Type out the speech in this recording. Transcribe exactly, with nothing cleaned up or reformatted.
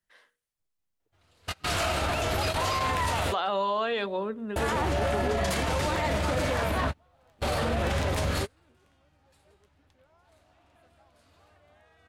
โอ้ยโหนึกว่า